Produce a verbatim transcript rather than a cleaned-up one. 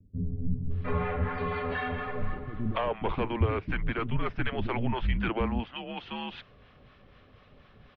Han bajado las temperaturas, tenemos algunos intervalos nubosos.